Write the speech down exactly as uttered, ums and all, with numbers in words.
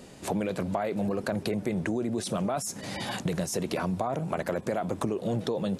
Formula terbaik memulakan kempen dua ribu sembilan belas dengan sedikit hambar, manakala Perak bergelut untuk mencapai